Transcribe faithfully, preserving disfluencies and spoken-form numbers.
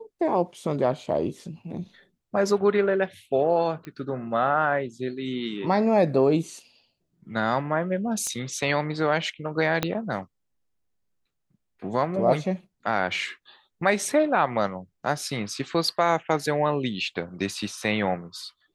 Tem a opção de achar isso, né? Mas o gorila ele é forte e tudo mais, ele. Mas não é dois. Não, mas mesmo assim, sem homens eu acho que não ganharia, não. Tu Vamos, em- acha? acho. Mas sei lá, mano. Assim, se fosse pra fazer uma lista desses cem homens.